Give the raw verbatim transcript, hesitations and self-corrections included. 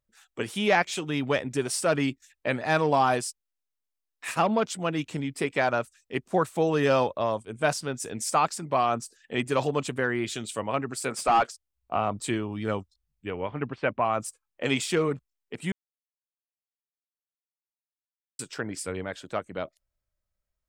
But he actually went and did a study and analyzed how much money can you take out of a portfolio of investments in stocks and bonds. And he did a whole bunch of variations from one hundred percent stocks um, to, you know, you know, one hundred percent bonds. And he showed if you, it's a Trinity study I'm actually talking about.